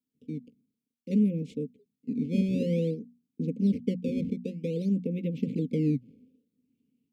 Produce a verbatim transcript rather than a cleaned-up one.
אין מה לעשות. זה כמו שתת הרפת בעולם, הוא תמיד ימשיך להתאמן.